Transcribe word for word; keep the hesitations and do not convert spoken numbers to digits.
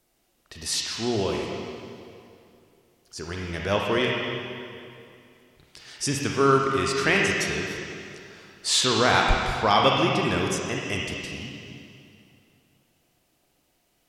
To destroy. Is it ringing a bell for you? Since the verb is transitive, serap probably denotes an entity